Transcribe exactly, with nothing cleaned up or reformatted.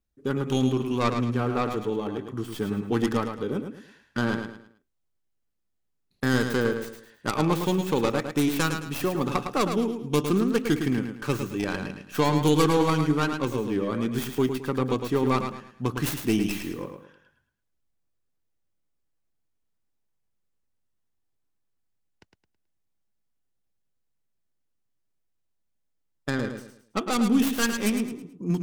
dondurdular milyarlarca dolarlık Rusya'nın, oligarkların. Ee, evet evet. Ya ama sonuç olarak değişen bir şey olmadı. Hatta bu Batı'nın da kökünü kazıdı yani. Şu an dolara olan güven azalıyor. Hani dış politikada Batı'ya olan bakış değişiyor. Evet. Ben bu işten en mutlu